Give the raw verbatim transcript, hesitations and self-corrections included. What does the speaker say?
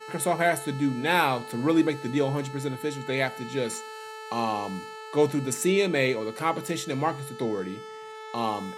Microsoft has to do now to really make the deal one hundred percent official, they have to just um, go through the C M A, or the Competition and Markets Authority, um,